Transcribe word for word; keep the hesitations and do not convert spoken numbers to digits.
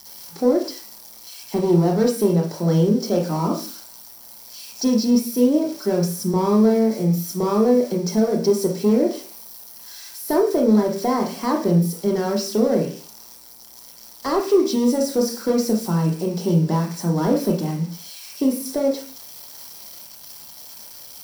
Port, have you ever seen a plane take off? Did you see it grow smaller and smaller until it disappeared? Something like that happens in our story. After Jesus was crucified and came back to life again, he spent